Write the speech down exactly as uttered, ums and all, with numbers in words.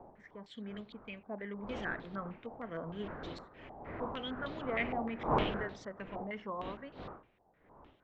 porque assumiram que tem o cabelo grisalho. Não, não tô falando disso. Tô falando da mulher realmente que ainda, de certa forma, é jovem